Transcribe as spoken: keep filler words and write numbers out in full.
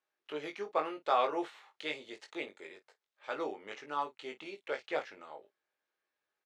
تُہۍ ہیٚکِو پنُن تعارُف کینٛہہ یِتھ کٔنۍ کٔرِتھ: ہیلو، مےٚ چھُ ناو کیٹی، تۄہہِ کیٛاہ چھُ ناو؟